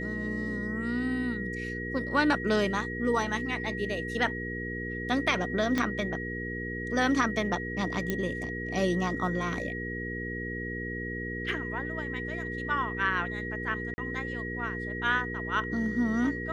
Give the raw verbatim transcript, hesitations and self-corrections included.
อืมคุณอ้วนแบบเลยมะรวยมะงานอดิเรกที่แบบตั้งแต่แบบเริ่มทำเป็นแบบเริ่มทำเป็นแบบงานอดิเรกอะไองานออนไลน์อะถามว่ารวยไหมก็อย่างที่บอกอ่ะงานประจำก็ต้องได้เยอะกว่าใช่ป่ะแต่ว่าอือฮึมันก็